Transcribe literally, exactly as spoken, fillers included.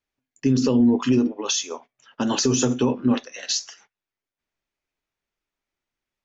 dins del nucli de població, en el seu sector nord-est.